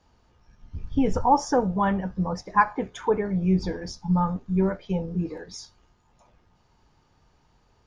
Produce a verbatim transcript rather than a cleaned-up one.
He is also one of the most active Twitter users among European leaders.